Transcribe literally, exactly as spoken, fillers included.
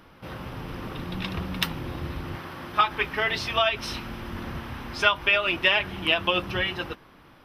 Cockpit courtesy lights, self-bailing deck. You have both drains at the